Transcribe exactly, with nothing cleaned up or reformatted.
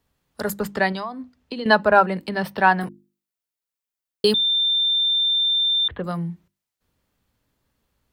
распространен или направлен иностранным актовым.